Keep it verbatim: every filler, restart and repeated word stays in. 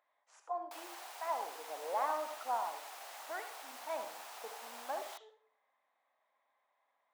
Spondy fell with a loud cry, for it contained the commotion